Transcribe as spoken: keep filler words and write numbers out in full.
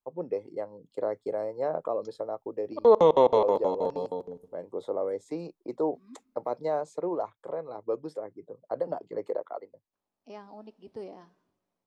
apapun deh yang kira-kiranya kalau misalnya aku dari Pulau Jawa nih main ke Sulawesi itu tempatnya seru lah, keren lah, bagus lah gitu. Ada nggak kira-kira Kak Alina? Yang unik gitu ya?